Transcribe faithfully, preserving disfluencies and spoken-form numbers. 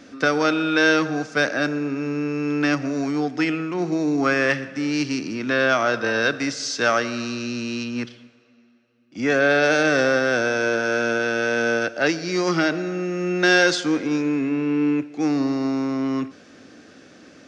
تولاه فأنه يضله ويهديه إلى عذاب السعير يا أيها الناس إن كنتم